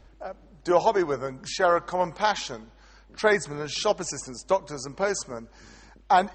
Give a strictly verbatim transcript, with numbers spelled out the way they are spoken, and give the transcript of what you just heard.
uh, do a hobby with and share a common passion. Tradesmen and shop assistants, doctors and postmen. And